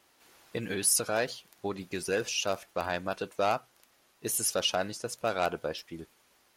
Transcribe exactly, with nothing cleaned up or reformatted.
In Österreich, wo die Gesellschaft beheimatet war, ist es wahrscheinlich das Paradebeispiel.